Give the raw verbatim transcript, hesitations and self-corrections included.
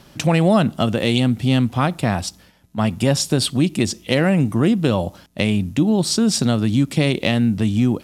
twenty-one of the A M P M podcast. My guest this week is Aaron Graybill, a dual citizen of the U K and the U